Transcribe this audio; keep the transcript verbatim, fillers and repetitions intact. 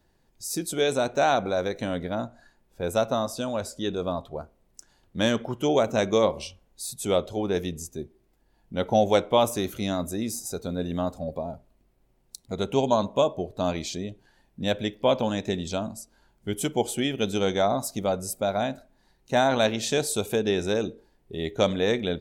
Si tu es à table avec un grand, fais attention à ce qui est devant toi. Mets un couteau à ta gorge si tu as trop d'avidité. Ne convoite pas ses friandises, c'est un aliment trompeur. Ne te tourmente pas pour t'enrichir, n'y applique pas ton intelligence. Veux-tu poursuivre du regard ce qui va disparaître? Car la richesse se fait des ailes, et comme l'aigle, elle